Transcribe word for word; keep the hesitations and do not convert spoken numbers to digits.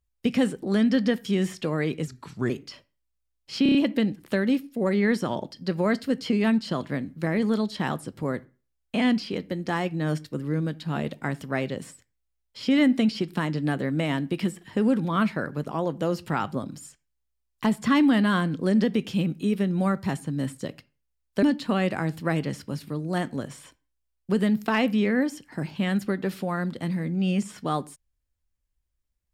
because Linda Diffue's story is great. She had been thirty-four years old, divorced with two young children, very little child support, and she had been diagnosed with rheumatoid arthritis. She didn't think she'd find another man because who would want her with all of those problems? As time went on, Linda became even more pessimistic. The rheumatoid arthritis was relentless. Within five years, her hands were deformed and her knees swelled